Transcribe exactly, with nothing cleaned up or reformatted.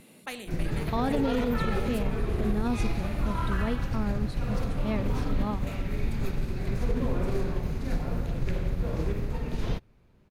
Automatons repair the nausicaa of Dwight Arms was the fairest of all.